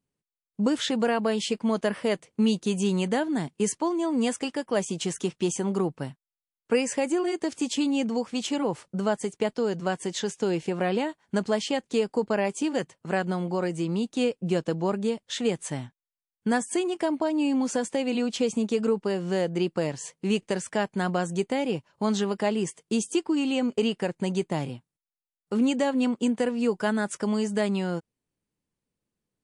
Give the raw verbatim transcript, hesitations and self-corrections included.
Бывший барабанщик Motorhead Микки Ди недавно исполнил несколько классических песен группы. Происходило это в течение двух вечеров, двадцать пятого — двадцать шестого февраля, на площадке Кооперативет в родном городе Микки, Гетеборге, Швеция. На сцене компанию ему составили участники группы The Drippers, Виктор Скотт на бас-гитаре, он же вокалист, и Стик Уильям Рикард на гитаре. В недавнем интервью канадскому изданию